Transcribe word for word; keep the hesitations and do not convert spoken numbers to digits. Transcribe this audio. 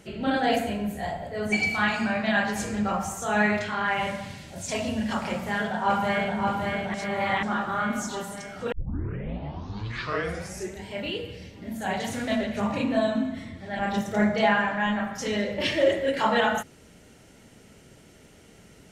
One of those things, uh, there was a defining moment. I just remember I was so tired. I was taking the cupcakes out of the oven, oven, and my arms just couldn't. They were super heavy, and so I just remember dropping them, and then I just broke down and ran up to the cupboard.